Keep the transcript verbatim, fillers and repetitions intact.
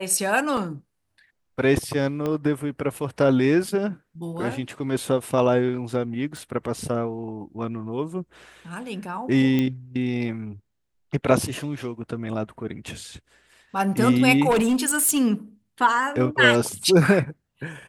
Esse ano? Para esse ano eu devo ir para Fortaleza. A Boa. gente começou a falar eu e uns amigos para passar o, o ano novo Ah, legal, pô. e, e, e para assistir um jogo também lá do Corinthians. Mas então tu é E Corinthians assim, eu gosto. fanático.